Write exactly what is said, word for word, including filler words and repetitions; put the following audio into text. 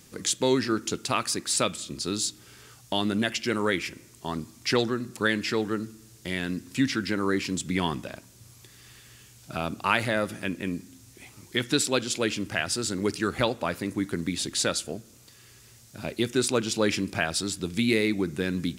exposure to toxic substances on the next generation, on children, grandchildren, and future generations beyond that. Um, I have, and, and if this legislation passes, and with your help I think we can be successful, uh, if this legislation passes, the V A would then begin